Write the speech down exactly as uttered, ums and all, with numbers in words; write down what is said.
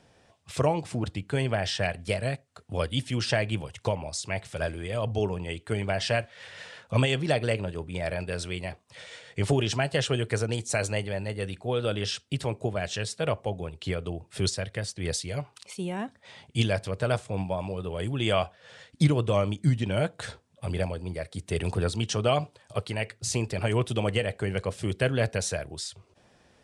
A frankfurti könyvvásár gyerek, vagy ifjúsági, vagy kamasz megfelelője a bolonyai könyvvásár, amely a világ legnagyobb ilyen rendezvénye. Én Fóris Mátyás vagyok, ez a négyszáznegyvennegyedik oldal, és itt van Kovács Eszter, a Pagony kiadó főszerkesztője. Szia! Szia! Illetve a telefonban Moldova Júlia, irodalmi ügynök, amire majd mindjárt kitérünk, hogy az micsoda, akinek szintén, ha jól tudom, a gyerekkönyvek a fő területe. Szervusz!